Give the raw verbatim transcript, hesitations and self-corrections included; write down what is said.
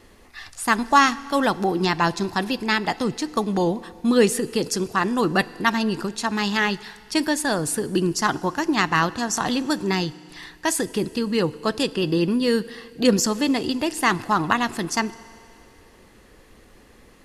Sáng qua, Câu lạc bộ Nhà báo Chứng khoán Việt Nam đã tổ chức công bố mười sự kiện chứng khoán nổi bật năm hai không hai hai trên cơ sở sự bình chọn của các nhà báo theo dõi lĩnh vực này. Các sự kiện tiêu biểu có thể kể đến như điểm số vê en Index giảm khoảng ba mươi lăm phần trăm